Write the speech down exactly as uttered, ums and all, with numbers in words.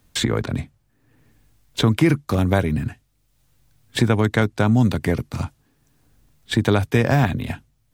asioitani. Se on kirkkaan värinen. Sitä voi käyttää monta kertaa. Siitä lähtee ääniä.